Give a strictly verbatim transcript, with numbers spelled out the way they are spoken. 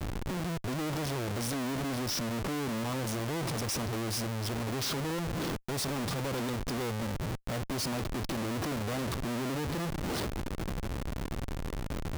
бүгінгі жыл біздің еліміз үшін үлкен маңызды. Қазақстан тәуелсіздігінің жиырма бес жылдығы. Осыған хабар агенттігі әріптесім айтып кеткендей үлкен дайындық белгілеп отыр.